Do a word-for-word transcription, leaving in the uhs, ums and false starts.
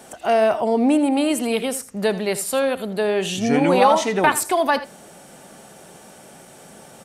euh, on minimise les risques de blessures de genoux, genoux et autres parce qu'on va être